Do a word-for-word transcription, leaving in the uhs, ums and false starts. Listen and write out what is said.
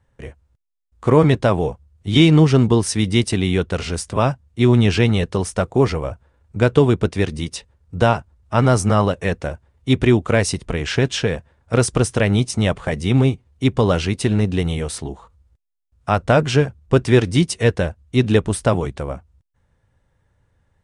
Кроме того, ей нужен был свидетель ее торжества и унижения Толстокожего, готовый подтвердить: да, она знала это, и приукрасить происшедшее, распространить необходимый и положительный для нее слух. А также подтвердить это и для Пустовойтова.